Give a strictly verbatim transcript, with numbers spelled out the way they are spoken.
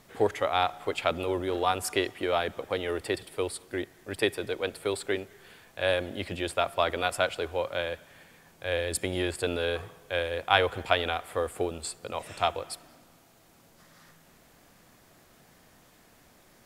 portrait app, which had no real landscape U I, but when you rotated full screen, rotated it went to full screen, um, you could use that flag, and that's actually what uh, uh, is being used in the uh, I O companion app for phones, but not for tablets.